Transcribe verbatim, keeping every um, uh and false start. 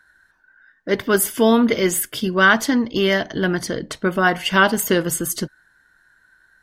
It was formed as Keewatin Air Limited to provide charter services to